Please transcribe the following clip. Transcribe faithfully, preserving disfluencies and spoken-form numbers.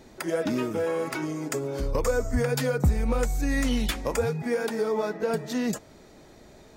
Obe pia dio timasi, obe pia dio wadachi.